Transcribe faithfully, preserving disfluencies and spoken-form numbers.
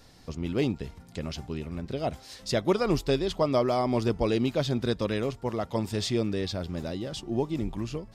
dos mil veinte, que no se pudieron entregar. ¿Se acuerdan ustedes cuando hablábamos de polémicas entre toreros por la concesión de esas medallas? Hubo quien incluso